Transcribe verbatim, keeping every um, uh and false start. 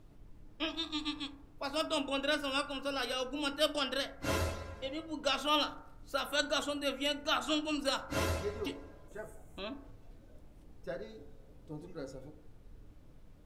Façon ton bondré, ça va comme ça là, il y a augmenté bondré. Et puis pour garçon là, ça fait garçon devient garçon comme ça. Chef, hein? Tu as dit ton truc là, ça fait?